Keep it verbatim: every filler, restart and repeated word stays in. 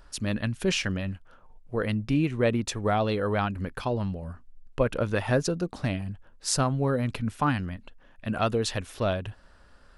men and fishermen were indeed ready to rally around McCollumore, but of the heads of the clan, some were in confinement, and others had fled.